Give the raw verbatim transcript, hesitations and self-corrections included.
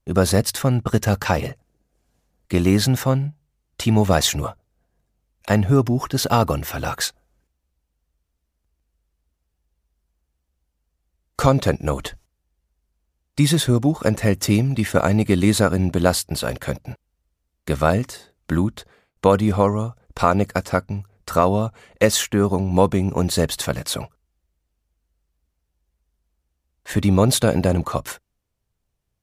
übersetzt von Britta Keil. Gelesen von Timo Weißschnur. Ein Hörbuch des Argon Verlags. Content Note: Dieses Hörbuch enthält Themen, die für einige Leserinnen belastend sein könnten. Gewalt, Blut, Body Horror, Panikattacken, Trauer, Essstörung, Mobbing und Selbstverletzung. Für die Monster in deinem Kopf.